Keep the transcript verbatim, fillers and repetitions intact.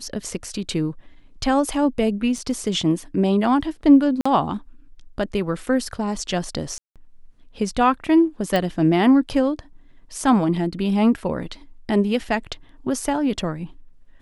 of sixty-two tells how Begbie's decisions may not have been good law, but they were first-class justice. His doctrine was that if a man were killed, someone had to be hanged for it, and the effect was salutary.